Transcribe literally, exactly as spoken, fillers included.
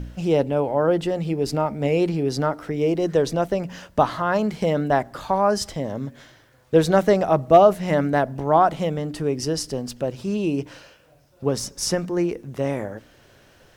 He had no origin. He was not made. He was not created. There's nothing behind him that caused him. There's nothing above him that brought him into existence, but he was simply there.